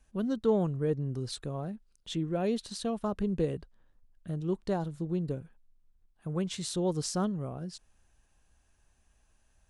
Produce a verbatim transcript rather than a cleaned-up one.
When the dawn reddened the sky, she raised herself up in bed and looked out of the window, and when she saw the sun rise,